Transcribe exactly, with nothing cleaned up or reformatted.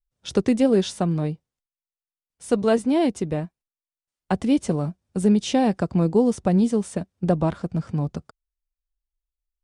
Что ты делаешь со мной? Соблазняю тебя, ответила, замечая, как мой голос понизился до бархатных ноток.